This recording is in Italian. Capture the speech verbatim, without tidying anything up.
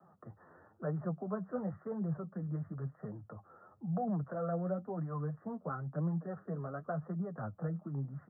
La disoccupazione scende sotto il dieci per cento. Boom tra lavoratori over cinquanta, mentre afferma la classe di età tra i quindici